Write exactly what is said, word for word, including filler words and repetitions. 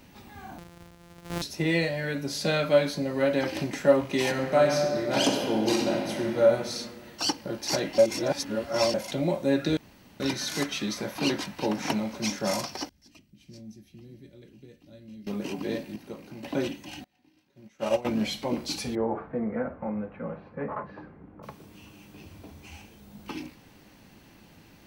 Just here, here are the servos and the radio control gear, and basically that's forward, that's reverse, rotate the left and left, and what they're doing, these switches, they're fully proportional control, which means if you move it a little bit, they move a little bit, you've got complete control in response to your finger on the joysticks.